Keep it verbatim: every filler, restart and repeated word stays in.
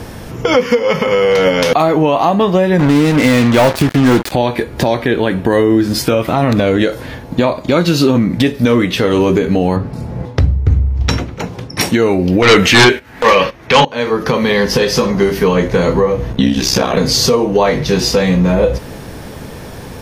Alright, well, I'm gonna let him in, and y'all two can go talk talk it like bros and stuff. I don't know, y'all y'all y'all just um get to know each other a little bit more. Yo, what up, Jit? Bruh, don't ever come in here and say something goofy like that, bro. You just sounded so white just saying that.